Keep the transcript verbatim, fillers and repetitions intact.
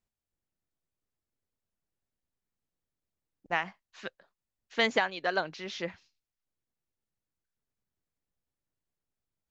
来分分享你的冷知识。